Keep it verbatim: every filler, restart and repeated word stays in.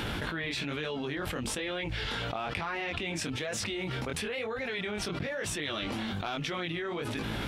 Recreation available here from sailing, uh, kayaking, some jet skiing, but today we're going to be doing some parasailing. I'm joined here with